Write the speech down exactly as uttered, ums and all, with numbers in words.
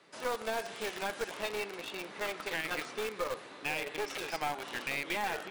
Still as a kid, and I put a penny in the machine, cranked it, and got a steamboat. Now you can come out with your name. Yeah.